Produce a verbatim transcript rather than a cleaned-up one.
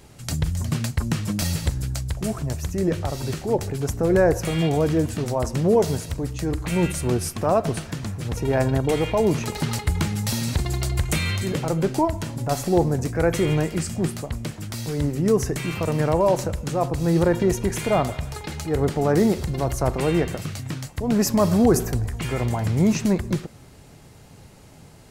Кухня в стиле арт-деко предоставляет своему владельцу возможность подчеркнуть свой статус и материальное благополучие. Стиль арт-деко, дословно декоративное искусство, появился и формировался в западноевропейских странах в первой половине двадцатого века. Он весьма двойственный, гармоничный и